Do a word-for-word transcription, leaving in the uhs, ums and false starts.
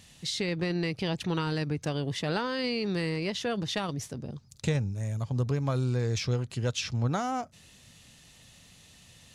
שבין קריית שמונה לבית"ר ירושלים, יש שוער בשער מסתבר. כן, אנחנו מדברים על שוער קריית שמונה,